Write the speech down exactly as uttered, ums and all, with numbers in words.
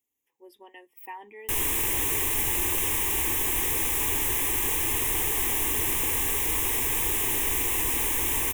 was one of the founders